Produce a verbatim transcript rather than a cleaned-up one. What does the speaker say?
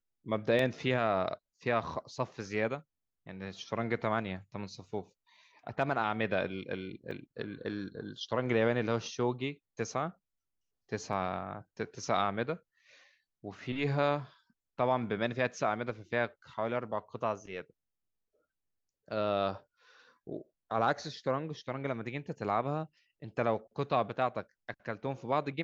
مبدئيا فيها فيها خ- صف زيادة. يعني الشطرنج تمانية تمن صفوف، تمن أعمدة. ال ال ال ال ال الشطرنج الياباني اللي هو الشوجي تسعة، تسعة ت- تسع أعمدة. وفيها طبعا بما إن فيها تسع أعمدة ففيها حوالي أربع قطع زيادة. آه و- على عكس الشطرنج، الشطرنج لما تيجي أنت تلعبها، أنت لو القطع بتاعتك أكلتهم في بعض